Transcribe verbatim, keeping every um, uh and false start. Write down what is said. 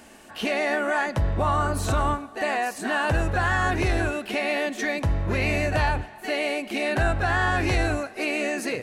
Can't write one song that's not about you. Can't drink without thinking about you. Is it